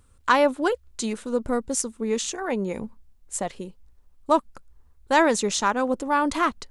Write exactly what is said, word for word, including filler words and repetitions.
"I have waked you for the purpose of reassuring you," said he. "Look, there is your shadow with the round hat.